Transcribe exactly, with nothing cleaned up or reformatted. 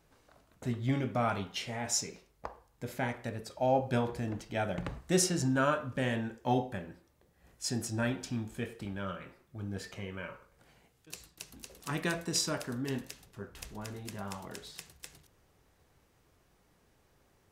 the unibody chassis, the fact that it's all built in together. This has not been open since nineteen fifty-nine when this came out. I got this sucker mint for twenty dollars.